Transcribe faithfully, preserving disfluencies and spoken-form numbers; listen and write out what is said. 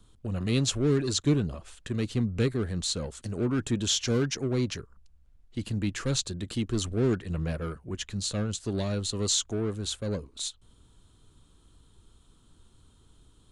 When a man's word is good enough to make him beggar himself in order to discharge a wager, he can be trusted to keep his word in a matter which concerns the lives of a score of his fellows.